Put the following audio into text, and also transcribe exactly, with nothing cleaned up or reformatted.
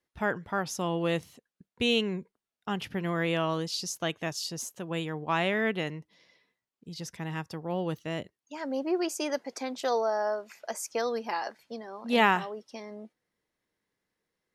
part and parcel with being entrepreneurial. It's just like that's just the way you're wired, and you just kind of have to roll with it. Yeah, maybe we see the potential of a skill we have, you know, and Yeah. how we can